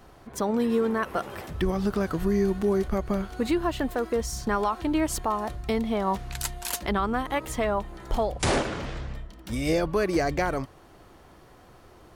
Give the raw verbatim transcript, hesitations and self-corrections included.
It's only you in that book. Do I look like a real boy, Papa? Would you hush and focus? Now lock into your spot, inhale, and on that exhale, pull. Yeah, buddy, I got him.